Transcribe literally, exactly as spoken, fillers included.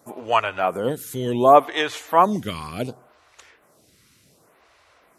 one another, for love is from God.